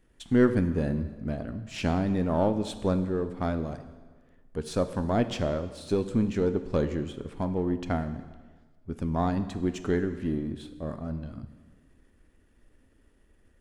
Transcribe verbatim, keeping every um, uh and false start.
Smirven then, madam, shine in all the splendor of high life, but suffer my child still to enjoy the pleasures of humble retirement, with a mind to which greater views are unknown.